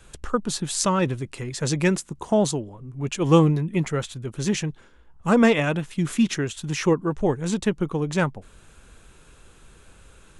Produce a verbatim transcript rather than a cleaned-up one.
purposive side of the case as against the causal one, which alone interested the physician, I may add a few features to the short report as a typical example.